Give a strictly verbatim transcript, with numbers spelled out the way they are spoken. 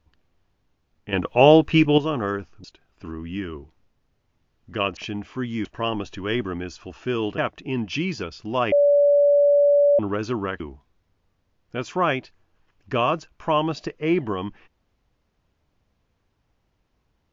and all peoples on earth through you. God's vision for you, promise to Abram, is fulfilled in Jesus' life and resurrection. That's right. God's promise to Abram